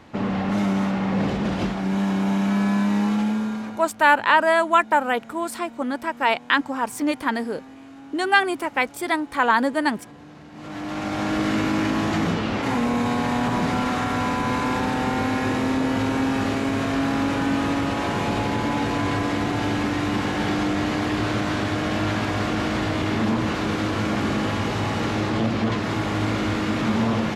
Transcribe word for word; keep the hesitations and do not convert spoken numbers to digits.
कस्टार आरो वाटार राइडखौ सायख'नो थाखाय आंखौ हारसिङै थानो हो। नों आंनि थाखाय थिरांथा लानो गोनांथि।